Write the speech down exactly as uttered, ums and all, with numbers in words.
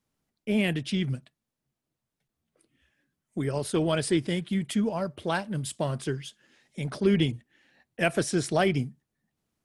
and achievement. We also want to say thank you to our platinum sponsors, including Ephesus Lighting,